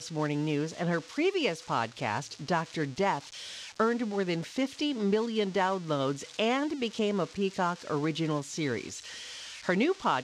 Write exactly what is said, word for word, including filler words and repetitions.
Morning News, and her previous podcast, Doctor Death, earned more than fifty million downloads and became a Peacock original series. Her new podcast,